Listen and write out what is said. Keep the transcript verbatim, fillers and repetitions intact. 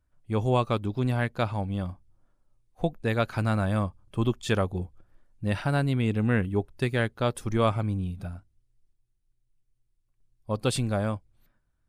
여호와가 누구냐 할까 하오며 혹 내가 가난하여 도둑질하고 내 하나님의 이름을 욕되게 할까 두려워함이니이다. 어떠신가요?